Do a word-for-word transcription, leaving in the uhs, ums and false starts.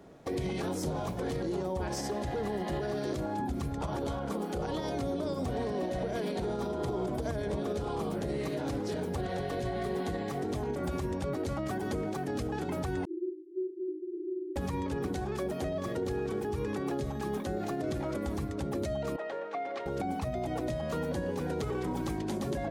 èèyàn sọ pé èèyàn wá sọ pé mo pẹ́ ọlọ́run ló ọlọ́run ló ń wò pẹ́ ló pẹ́ ló rí àjẹpẹ́.